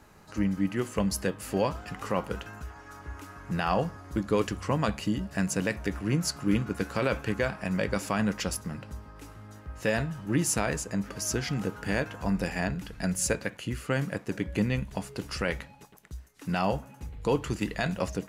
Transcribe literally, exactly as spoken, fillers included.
Screen video from step four and crop it. Now we go to Chroma Key and select the green screen with the color picker and make a fine adjustment. Then resize and position the pad on the hand and set a keyframe at the beginning of the track. Now go to the end of the